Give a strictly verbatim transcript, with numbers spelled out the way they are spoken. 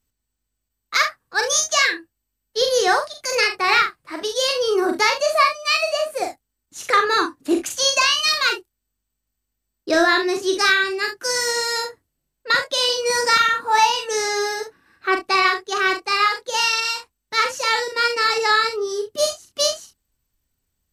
あ、お兄ちゃん。リリー大きくなったら旅芸人の歌い手さんになるです。しかもセクシーダイナマイト。弱虫が鳴く、負け犬が吠える、働け働け、馬車馬のようにピシピシ。